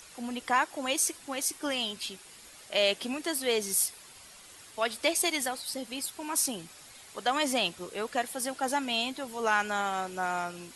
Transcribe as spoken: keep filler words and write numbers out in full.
comunicar com esse, com esse cliente, é, que muitas vezes pode terceirizar o seu serviço, como assim? Vou dar um exemplo. Eu quero fazer um casamento, eu vou lá na, na,